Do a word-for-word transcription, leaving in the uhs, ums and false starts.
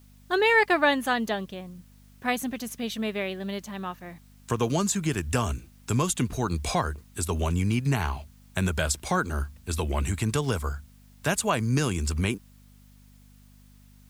America runs on Dunkin'. Price and participation may vary. Limited time offer. For the ones who get it done, the most important part is the one you need now. And the best partner is the one who can deliver. That's why millions of maintenance